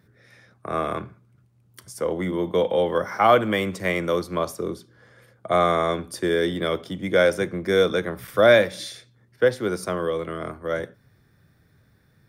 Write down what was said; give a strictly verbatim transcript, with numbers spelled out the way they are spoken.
Um, so we will go over how to maintain those muscles um, to, you know, keep you guys looking good, looking fresh, especially with the summer rolling around, right?